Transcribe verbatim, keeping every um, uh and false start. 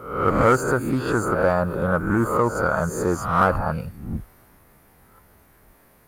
The poster features the band in a blue filter and says Mudhoney.